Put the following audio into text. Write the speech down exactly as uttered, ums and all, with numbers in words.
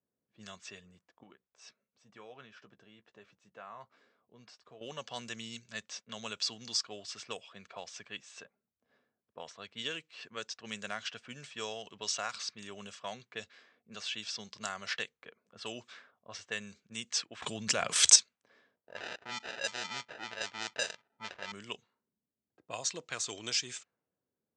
finanziell nicht gut. Seit Jahren ist der Betrieb defizitär und die Corona-Pandemie hat nochmal ein besonders grosses Loch in die Kasse gerissen. Die Basler Regierung wird darum in den nächsten fünf Jahren über sechs Millionen Franken in das Schiffsunternehmen stecken, so dass es dann nicht auf Grund läuft. Herr Müller. Die Basler Personenschiff